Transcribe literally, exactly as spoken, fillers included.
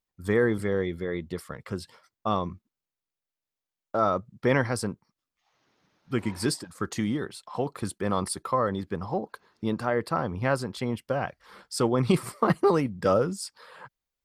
Very, very, very different 'cause, um uh, Banner hasn't, like, existed for two years. Hulk has been on Sakaar, and he's been Hulk the entire time. He hasn't changed back. So when he finally does,